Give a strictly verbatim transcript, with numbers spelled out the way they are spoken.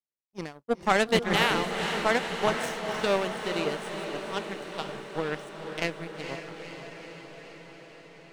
You know, well, part of it now, part of what's so insidious is the contracts have gotten worse every single time.